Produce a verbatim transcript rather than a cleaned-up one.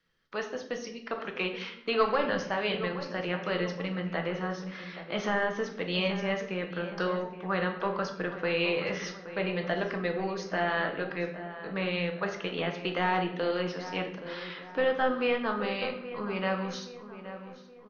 respuesta específica porque digo, bueno, está bien, me gustaría poder experimentar esas, esas experiencias que de pronto fueran pocos, pero fue experimentar lo que me gusta, lo que me pues quería aspirar y todo eso, ¿cierto? Pero también no me hubiera gustado